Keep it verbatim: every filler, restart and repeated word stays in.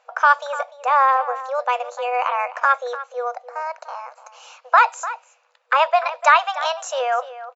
coffees, duh, we're fueled by them here at our coffee-fueled podcast. But I have been diving into